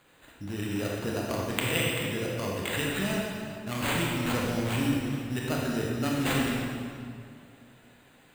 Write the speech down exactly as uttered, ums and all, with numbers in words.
de la, de la part des Grecs, de la part des chrétiens. Ensuite, nous avons vu les, l'amnésie